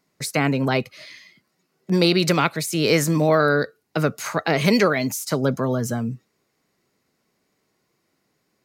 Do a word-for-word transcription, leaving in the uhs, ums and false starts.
understanding like maybe democracy is more of a, pr- a hindrance to liberalism.